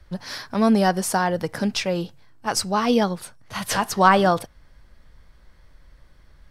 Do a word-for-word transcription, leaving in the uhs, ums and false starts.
I'm on the other side of the country. That's wild. That's, that's wild.